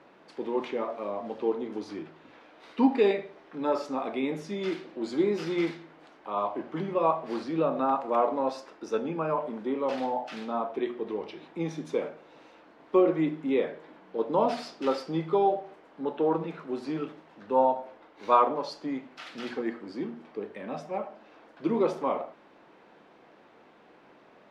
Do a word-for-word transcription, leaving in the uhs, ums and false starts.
z področja uh, motornih vozil. Tukaj nas na agenciji v zvezi uh, vpliva vozila na varnost zanimajo in delamo na treh področjih. In sicer, prvi je odnos lastnikov motornih vozil do varnosti njihovih vozil, to je ena stvar. Druga stvar,